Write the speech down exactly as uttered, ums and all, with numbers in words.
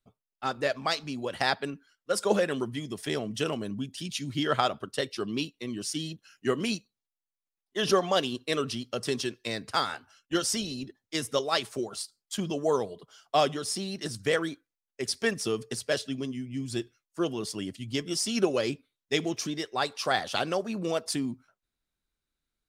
uh, that might be what happened. Let's go ahead and review the film. Gentlemen, we teach you here how to protect your meat and your seed. Your meat is your money, energy, attention, and time. Your seed is the life force to the world. Uh, your seed is very expensive, especially when you use it frivolously. If you give your seed away, they will treat it like trash. I know we want to